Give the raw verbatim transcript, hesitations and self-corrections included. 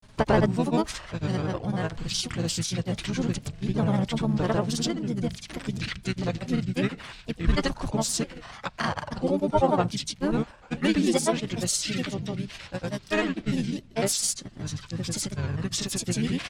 pas de nouveau. Euh, on a l'impression que la société a toujours été dans la tombe. Alors, vous avez des difficultés de la crédibilité et peut-être commencer à comprendre un petit peu le paysage de la Syrie aujourd'hui. Tel pays est cette série